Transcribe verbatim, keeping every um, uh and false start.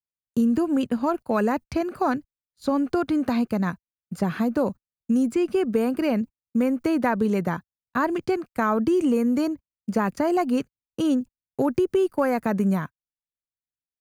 ᱤᱧ ᱫᱚ ᱢᱤᱫᱦᱚᱲ ᱠᱚᱞᱟᱨ ᱴᱷᱮᱱ ᱠᱷᱚᱱ ᱥᱚᱱᱛᱚᱨ ᱨᱤᱧ ᱛᱟᱦᱮᱸ ᱠᱟᱱᱟ ᱡᱟᱦᱟᱸᱭ ᱫᱚ ᱱᱤᱡᱮᱜᱮ ᱵᱮᱝᱠ ᱨᱮᱱ ᱢᱮᱱᱛᱮᱭ ᱫᱟᱹᱵᱤ ᱞᱮᱫᱟ ᱟᱨ ᱢᱤᱫᱴᱟᱝ ᱠᱟᱹᱣᱰᱤ ᱞᱮᱱᱫᱮᱱ ᱡᱟᱪᱟᱭ ᱞᱟᱹᱜᱤᱫ ᱤᱧ ᱳ ᱴᱤ ᱯᱤᱭ ᱠᱚᱭ ᱟᱠᱟᱫᱤᱧᱟ ᱾